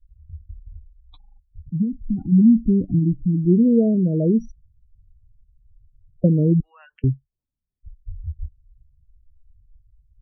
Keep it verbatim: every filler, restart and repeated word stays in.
Yesu mtu alichaguliwa na rais kwa naibu wake.